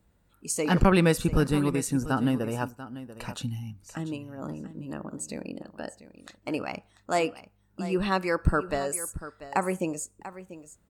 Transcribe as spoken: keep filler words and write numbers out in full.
You say, and probably most people are doing all these things without knowing that they have catchy names. I mean, really, no one's doing it. But anyway, like, you have your purpose. Everything's everything's